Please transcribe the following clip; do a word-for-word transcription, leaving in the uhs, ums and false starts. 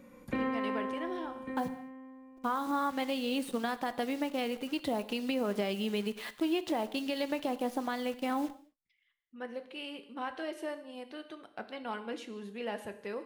करनी पड़ती है ना। हाँ हाँ मैंने यही सुना था, तभी मैं कह रही थी कि ट्रैकिंग भी हो जाएगी मेरी। तो ये ट्रैकिंग के लिए मैं क्या क्या सामान लेके आऊँ? मतलब कि वहाँ तो ऐसा नहीं है, तो तुम अपने नॉर्मल शूज भी ला सकते हो।